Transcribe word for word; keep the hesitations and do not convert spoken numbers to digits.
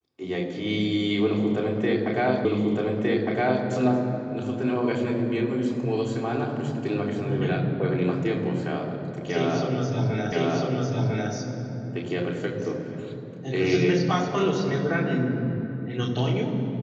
Y aquí, bueno, justamente acá, bueno, justamente acá son las, nosotros tenemos vacaciones de invierno que son como dos semanas, pero si tú tienes vacaciones de Ujú. verano puedes venir más tiempo, o sea, te Sí, queda, son más largas, son más largas. te queda perfecto. Entonces, ¿mes Eh, Pascua lo celebran en, en otoño?